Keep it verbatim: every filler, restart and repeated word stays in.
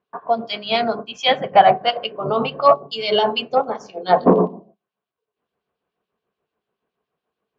contenía noticias de carácter económico y del ámbito nacional.